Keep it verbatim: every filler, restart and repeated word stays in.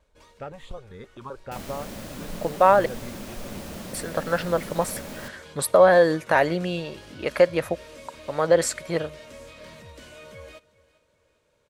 قبعة انترناشونال في مصر، مستوى التعليمي يكاد يفوق مدارس كتير